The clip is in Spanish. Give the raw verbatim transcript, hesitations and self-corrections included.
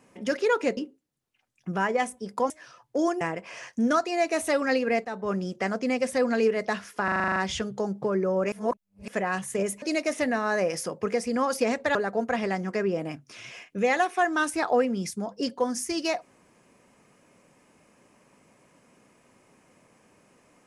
Yo quiero que vayas y compres un lugar. No tiene que ser una libreta bonita, no tiene que ser una libreta fashion con colores, frases, no tiene que ser nada de eso, porque si no, si es esperado, la compras el año que viene. Ve a la farmacia hoy mismo y consigue